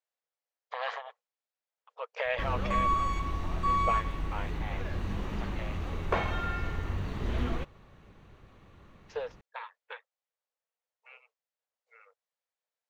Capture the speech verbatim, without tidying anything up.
OK OK， 明白明白。OK， 是啊，对，嗯嗯。